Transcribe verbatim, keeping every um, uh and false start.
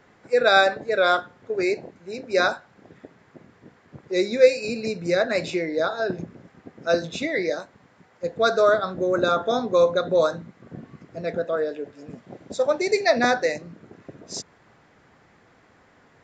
Iran, Iraq, Kuwait, Libya, U A E, Libya, Nigeria, Al Algeria, Ecuador, Angola, Congo, Gabon, and Equatorial Guinea. So kung titingnan natin,